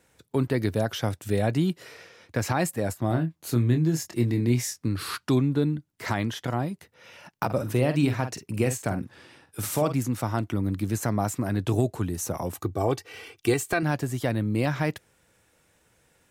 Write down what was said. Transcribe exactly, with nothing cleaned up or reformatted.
und der Gewerkschaft Verdi. Das heißt erstmal, zumindest in den nächsten Stunden kein Streik. Aber Verdi hat gestern vor diesen Verhandlungen gewissermaßen eine Drohkulisse aufgebaut. Gestern hatte sich eine Mehrheit